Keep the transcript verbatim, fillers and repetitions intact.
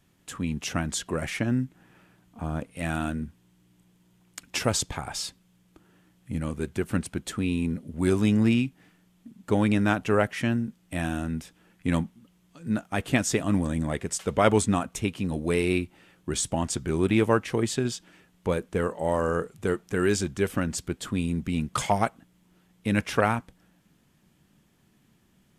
between transgression uh, and trespass. You know, the difference between willingly going in that direction and, you know, I can't say unwilling, like it's the Bible's not taking away responsibility of our choices, but there are there there is a difference between being caught in a trap